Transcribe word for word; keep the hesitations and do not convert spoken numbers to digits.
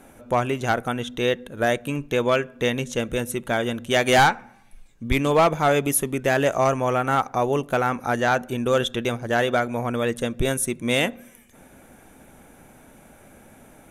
पहली Jharkhand state ranking table tennis championship का आयोजन किया गया। विनोबा भावे विश्वविद्यालय और मौलाना अबुल कलाम आज़ाद इंडोर स्टेडियम हजारीबाग में होने वाली चैंपियनशिप में